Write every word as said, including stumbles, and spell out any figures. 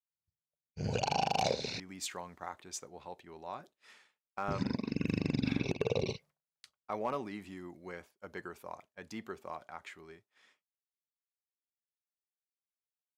really strong practice that will help you a lot. Um, I want to leave you with a bigger thought, a deeper thought, actually.